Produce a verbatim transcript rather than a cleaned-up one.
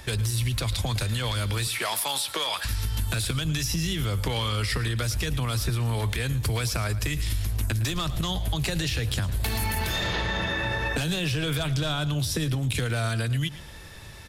à dix-huit heures trente à Niort et à Bressuire. Enfin en sport, la semaine décisive pour Cholet Basket dont la saison européenne pourrait s'arrêter dès maintenant en cas d'échec. La neige et le verglas annoncés donc la, la nuit.